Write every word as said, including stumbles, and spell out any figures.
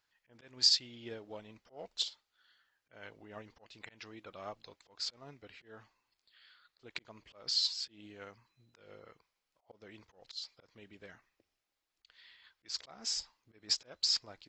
And then we see uh, one import. Uh, we are importing android.app.voxelen, but here, clicking on plus, see uh, the other imports that may be there. This class, baby steps, like